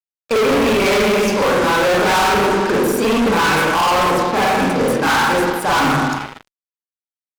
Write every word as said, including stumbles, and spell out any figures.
It would be very useful if my bibliography could synchronize all of its preferences, not just some.